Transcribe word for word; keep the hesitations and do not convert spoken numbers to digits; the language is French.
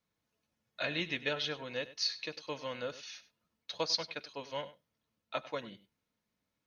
Allée des Bergeronnettes, quatre-vingt-neuf, trois cent quatre-vingts Appoigny